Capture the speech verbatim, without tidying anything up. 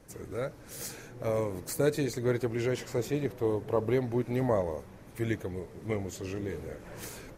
Да? Кстати, если говорить о ближайших соседях, то проблем будет немало, к великому моему сожалению.